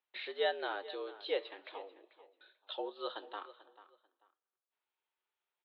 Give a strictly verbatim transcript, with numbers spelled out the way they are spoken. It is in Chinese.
时间呢就借钱炒股，投资很大。